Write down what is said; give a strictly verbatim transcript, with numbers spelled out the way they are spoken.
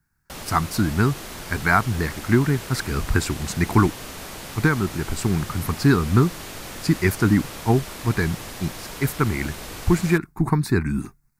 Samtidig med, at verden Lærke Kløvedal har skrevet personens nekrolog. Og dermed bliver personen konfronteret med sit efterliv og hvordan ens eftermæle potentielt kunne komme til at lyde.